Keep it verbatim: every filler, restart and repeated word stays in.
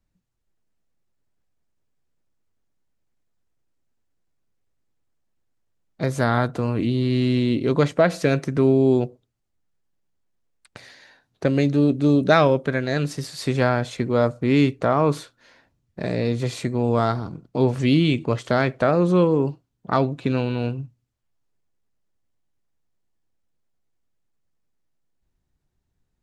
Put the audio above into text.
Exato. E eu gosto bastante do também do, do da ópera, né? Não sei se você já chegou a ver e tal, é, já chegou a ouvir, gostar e tal, ou algo que não, não...